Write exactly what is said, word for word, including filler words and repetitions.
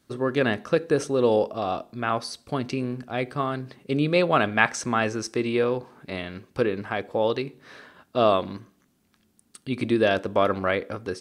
we're gonna click this little uh, mouse pointing icon, and you may want to maximize this video and put it in high quality. Um, you can do that at the bottom right of this